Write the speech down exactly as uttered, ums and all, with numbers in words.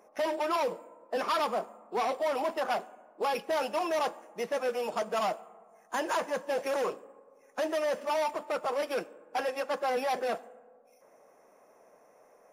كم قلوب انحرفت وعقول مسخت وأجسام دمرت بسبب المخدرات. الناس يستنكرون عندما يسمعون قصة الرجل الذي قتل مئة نفس